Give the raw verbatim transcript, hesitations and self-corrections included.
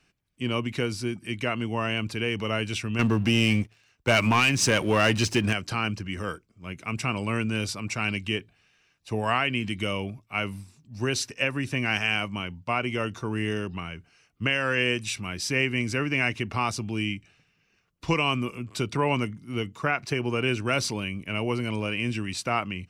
you know, because it, it got me where I am today. But I just remember being that mindset where I just didn't have time to be hurt. Like, I'm trying to learn this. I'm trying to get to where I need to go. I've risked everything I have, my bodyguard career, my marriage, my savings, everything I could possibly put on the, to throw on the, the crap table that is wrestling, and I wasn't going to let an injury stop me.